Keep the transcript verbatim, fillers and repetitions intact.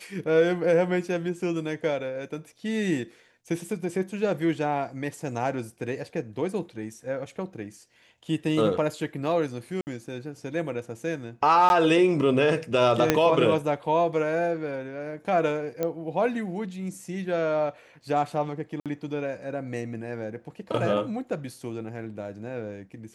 É, é realmente absurdo, né, cara? É tanto que. Não sei se, se, se tu já viu já Mercenários três, acho que é dois ou três, é, acho que é o três. Que tem, Ah, aparece Chuck Norris no filme, você, já- você lembra dessa cena? Ah, lembro, né? Da, da Que com o negócio cobra. da cobra, é, velho. É, cara, é, o Hollywood em si já, já achava que aquilo ali tudo era, era meme, né, velho? Porque, cara, era Aham. muito absurdo na realidade, né, velho? Aqueles